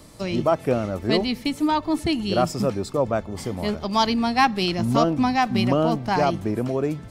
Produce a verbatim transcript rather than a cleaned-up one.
Foi. Que bacana, viu? Foi difícil, mas eu consegui. Graças a Deus. Qual é o bairro que você mora? Eu, eu moro em Mangabeira, Man só Mangabeira, Mangabeira, Mangabeira. Morei